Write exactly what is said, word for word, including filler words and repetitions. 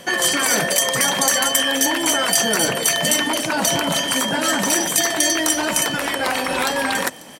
der vergangenen Monate, die Mutterschaftlichen da sind, in den Lastenrädern alle